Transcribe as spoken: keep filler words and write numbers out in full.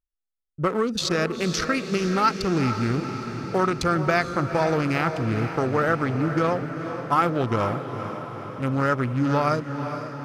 But Ruth said, "Entreat me not to leave you, or to turn back from following after you, for wherever you go, I will go, and wherever you lie,